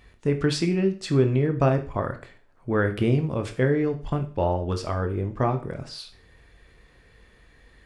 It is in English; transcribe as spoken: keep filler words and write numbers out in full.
They proceeded to a nearby park, where a game of aerial punt ball was already in progress.